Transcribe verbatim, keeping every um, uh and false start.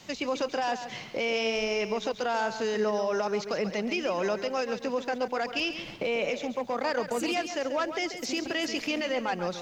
No sé si vosotras eh, vosotras lo, lo habéis entendido, lo tengo, lo estoy buscando por aquí, eh, es un poco raro. Podrían ser guantes, siempre es higiene de manos.